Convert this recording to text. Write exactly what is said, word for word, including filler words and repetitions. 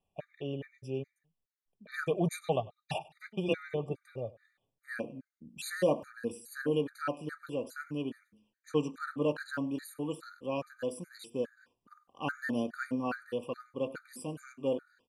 eğleneceğim. İşte ucuz olan. Bir de yakıtlı. Bir şey yapabiliriz. Böyle bir tatil yapacaksın. Ne bileyim. Çocuk bırakacağım birisi olursa rahat edersin. İşte annene, kayınvalideye falan bırakırsan çocuklar